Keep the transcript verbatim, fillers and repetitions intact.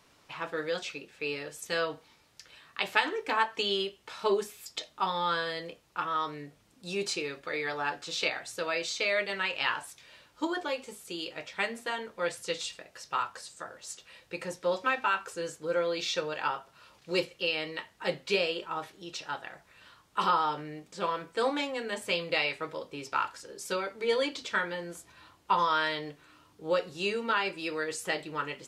I have a real treat for you. So I finally got the post on um, YouTube where you're allowed to share. So I shared and I asked, who would like to see a Trendsend or a Stitch Fix box first? Because both my boxes literally showed up within a day of each other. Um, so I'm filming in the same day for both these boxes. So it really determines on what you, my viewers, said you wanted to